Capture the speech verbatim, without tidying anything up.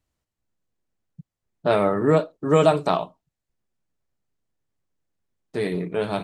呃，热热浪岛，对，热浪